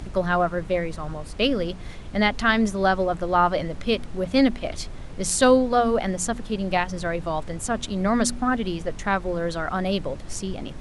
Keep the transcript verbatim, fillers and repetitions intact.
however, varies almost daily, and at times the level of the lava in the pit within a pit is so low and the suffocating gases are evolved in such enormous quantities that travelers are unable to see anything.